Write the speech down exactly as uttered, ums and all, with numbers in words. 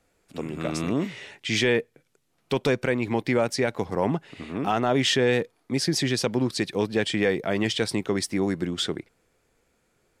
v tom Newcastle. Mm-hmm. Čiže toto je pre nich motivácia ako hrom. Mm-hmm. A navyše, myslím si, že sa budú chcieť odďačiť aj, aj nešťastníkovi Steveovi Bruceovi.